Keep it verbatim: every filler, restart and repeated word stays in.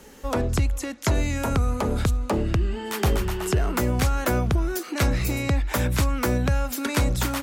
Addicted to you. Tell me what I wanna hear. Fool me, love me true.